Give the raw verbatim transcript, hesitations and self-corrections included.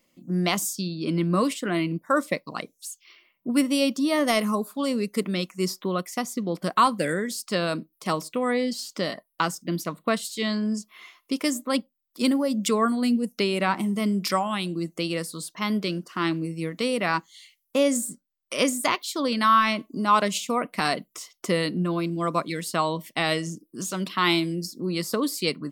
messy and emotional and imperfect lives, with the idea that hopefully we could make this tool accessible to others to tell stories, to ask themselves questions, because like, in a way, journaling with data and then drawing with data, so spending time with your data is is actually not, not a shortcut to knowing more about yourself as sometimes we associate with